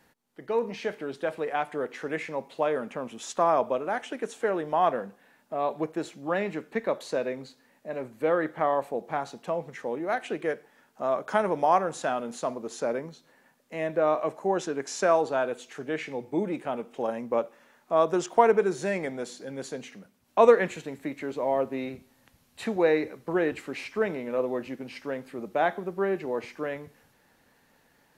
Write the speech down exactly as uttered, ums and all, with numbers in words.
The Godin shifter is definitely after a traditional player in terms of style, but it actually gets fairly modern. Uh, with this range of pickup settings and a very powerful passive tone control, you actually get uh, kind of a modern sound in some of the settings. And uh, of course it excels at its traditional booty kind of playing, but uh, there's quite a bit of zing in this, in this instrument. Other interesting features are the two-way bridge for stringing. In other words, you can string through the back of the bridge or string